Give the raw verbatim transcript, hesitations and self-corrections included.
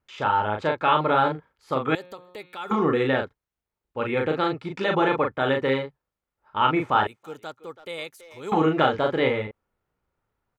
शाराच्या काम्रान सगळे तकटे काडून उडयल्यात. पर्यटकांक कितले बरे पडटाले ते. आमी फारीक करतात तो टॅक्स खंय व्हरून घालतात रे हे?